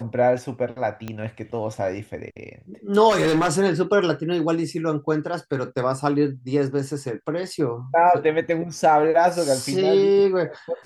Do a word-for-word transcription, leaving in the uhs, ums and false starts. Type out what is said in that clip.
comprar el super latino es que todo sabe diferente. No, y además en el super latino igual y si lo encuentras, pero te va a salir diez veces el precio. Claro, te meten un sablazo que al final... Sí, güey.